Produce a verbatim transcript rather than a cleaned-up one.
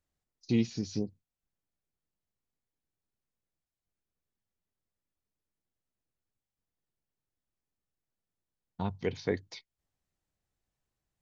Sí, sí, sí. Ah, perfecto.